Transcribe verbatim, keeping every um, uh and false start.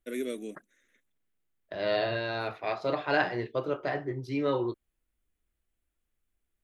انا بجيبها جون. آه فصراحه لا، يعني الفتره بتاعت بنزيما